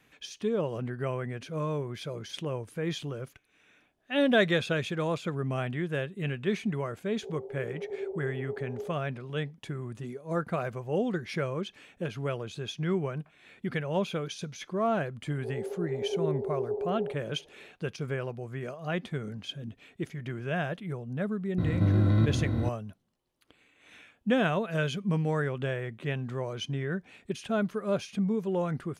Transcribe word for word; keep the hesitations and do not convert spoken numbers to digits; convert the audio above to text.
still undergoing its oh-so-slow facelift. And I guess I should also remind you that in addition to our Facebook page, where you can find a link to the archive of older shows, as well as this new one, you can also subscribe to the free Song Parlor podcast that's available via iTunes. And if you do that, you'll never be in danger of missing one. Now, as Memorial Day again draws near, it's time for us to move along to a